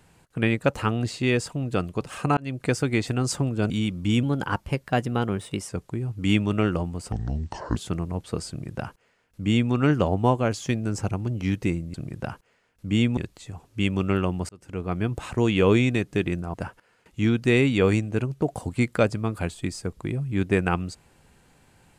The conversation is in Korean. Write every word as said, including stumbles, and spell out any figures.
그러니까 당시의 성전, 곧 하나님께서 계시는 성전, 이 미문 앞에까지만 올 수 있었고요. 미문을 넘어서 갈 수는 없었습니다. 미문을 넘어갈 수 있는 사람은 유대인입니다. 미문이었죠. 미문을 넘어서 들어가면 바로 여인의 뜰이 나온다. 유대의 여인들은 또 거기까지만 갈 수 있었고요. 유대 남성